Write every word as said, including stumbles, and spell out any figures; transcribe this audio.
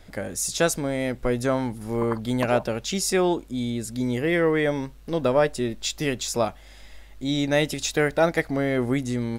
Сейчас мы пойдем в генератор чисел и сгенерируем, ну давайте, четыре числа. И на этих четырех танках мы выйдем